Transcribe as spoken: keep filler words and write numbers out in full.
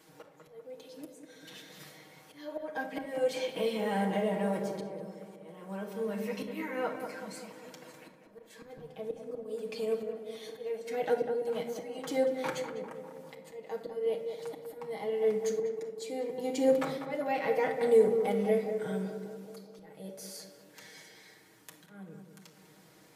we're taking this. Yeah, I won't upload, and I don't know what to do. And I want to pull my freaking hair out because I've tried like every single way you can. Like I've tried uploading it through YouTube. I tried, I tried uploading it like, from the editor to YouTube. By the way, I got a new editor. Um, yeah, it's.